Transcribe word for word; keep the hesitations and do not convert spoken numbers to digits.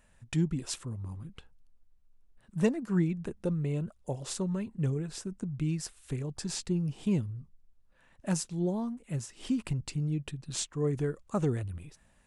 dubious for a moment, then agreed that the man also might notice that the bees failed to sting him as long as he continued to destroy their other enemies.